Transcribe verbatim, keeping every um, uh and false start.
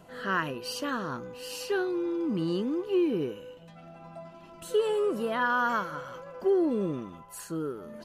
海上生明月，天涯共此